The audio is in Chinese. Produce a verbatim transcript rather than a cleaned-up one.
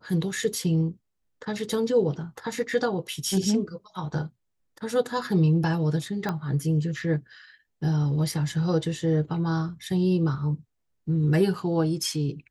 很多事情他是将就我的，他是知道我脾气嗯哼，性格不好的。他说他很明白我的生长环境，就是呃，我小时候就是爸妈生意忙，嗯，没有和我一起。